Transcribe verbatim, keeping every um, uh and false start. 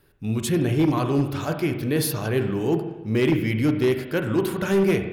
مجھے نہیں معلوم تھا کہ اتنے سارے لوگ میری ویڈیو دیکھ کر لطف اٹھائیں گے!